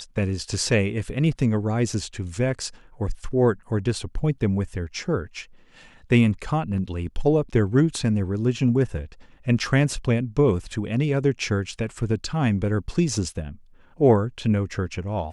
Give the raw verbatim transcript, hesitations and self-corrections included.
vexed, that is to say, if anything arises to vex or thwart or disappoint them with their church, they incontinently pull up their roots and their religion with it, and transplant both to any other church that for the time better pleases them, or to no church at all.